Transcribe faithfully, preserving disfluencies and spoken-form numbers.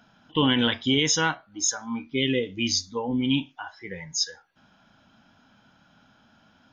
È sepolto nella chiesa di San Michele Visdomini a Firenze.